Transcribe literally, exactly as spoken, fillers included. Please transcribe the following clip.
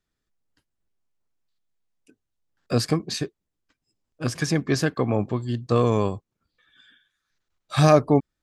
Es que, sí- es que sí empieza como un poquito.